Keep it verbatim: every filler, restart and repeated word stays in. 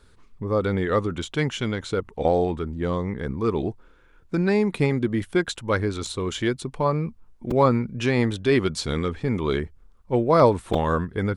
Without any other distinction except old and young and little, the name came to be fixed by his associates upon one James Davidson of Hindley, a wild farm in the